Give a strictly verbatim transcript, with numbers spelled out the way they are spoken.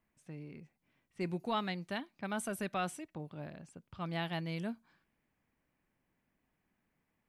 C'est, c'est beaucoup en même temps. Comment ça s'est passé pour euh, cette première année-là?